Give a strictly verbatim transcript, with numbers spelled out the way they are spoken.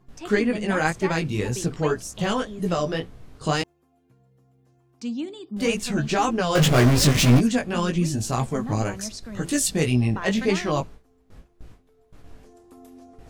Creative Interactive Ideas supports talent development, client Do you need updates her job knowledge by researching new technologies and software products, participating in educational